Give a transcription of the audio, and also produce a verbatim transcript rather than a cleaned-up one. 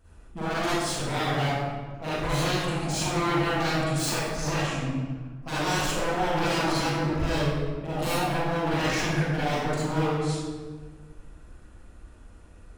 United Savannah, I present to consider and recommend to set possession. I lost all my hours I could pay, and don't know what I should have been able to lose.